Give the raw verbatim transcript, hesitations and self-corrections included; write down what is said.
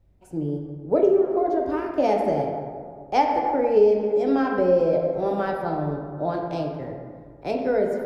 Ask me, where do you record your podcast at? At the crib, in my bed, on my phone, on Anchor. Anchor is